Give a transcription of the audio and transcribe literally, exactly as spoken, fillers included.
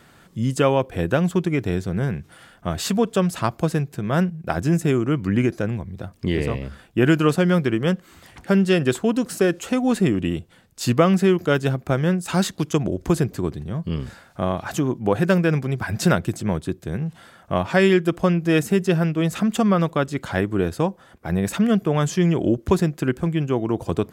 이자와 배당 소득에 대해서는 십오 점 사 퍼센트만 낮은 세율을 물리겠다는 겁니다. 그래서 예. 예를 들어 설명드리면 현재 이제 소득세 최고 세율이 지방 세율까지 합하면 사십구 점 오 퍼센트거든요. 음. 어, 아주 뭐 해당되는 분이 많지는 않겠지만 어쨌든 어, 하이힐드 펀드의 세제 한도인 삼천만 원까지 가입을 해서 만약에 삼 년 동안 수익률 오 퍼센트를 평균적으로 거뒀다